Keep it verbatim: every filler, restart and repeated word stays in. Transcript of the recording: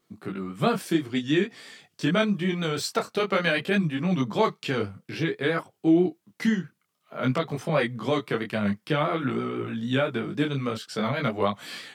que le vingt février, qui émane d'une start-up américaine du nom de Grok, G R O Q. À ne pas confondre avec Grok avec un K, le, l'I A d'Elon Musk, ça n'a rien à voir.